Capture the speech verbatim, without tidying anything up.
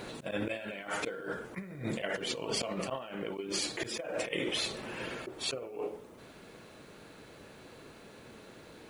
And then after after some time, it was cassette tapes. So